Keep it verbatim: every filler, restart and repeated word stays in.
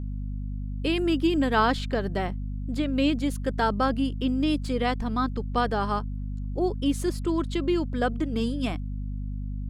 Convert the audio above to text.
एह् मिगी नराश करदा ऐ जे में जिस कताबा गी इन्ने चिरै थमां तुप्पा दा हा, ओह् इस स्टोर च बी उपलब्ध नेईं ऐ।